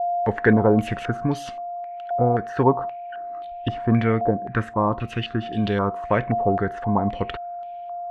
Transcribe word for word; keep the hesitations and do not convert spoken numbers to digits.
auf generellen Sexismus äh, zurück. Ich finde, das war tatsächlich in der zweiten Folge jetzt von meinem Podcast